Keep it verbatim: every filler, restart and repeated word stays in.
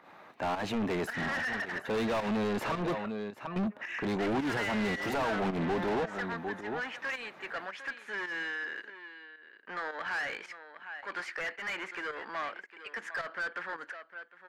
다 하시면 되겠습니다. 저희가 오늘 삼 구 오늘 삼 그리고 오이사삼 님, 구사오공 님 모두 모두 の、はい、ことしかやってないですけど、まあ、いくつかプラットフォーム